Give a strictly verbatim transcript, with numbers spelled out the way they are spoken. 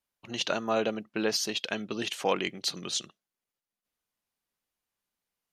nicht einmal damit belästigt, einen Bericht vorlegen zu müssen.